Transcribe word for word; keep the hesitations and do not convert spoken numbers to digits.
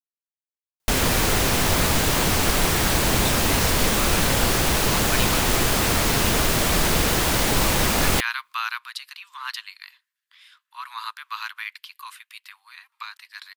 ग्यारह बारह बजे करीब वहाँ चले गए और वहाँ पे बाहर बैठ के कॉफ़ी पीते हुए बातें कर रहे